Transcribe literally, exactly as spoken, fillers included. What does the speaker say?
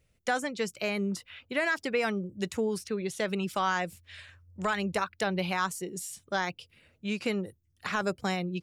doesn't just end. You don't have to be on the tools till you're seventy-five running duct under houses. Like, you can have a plan. You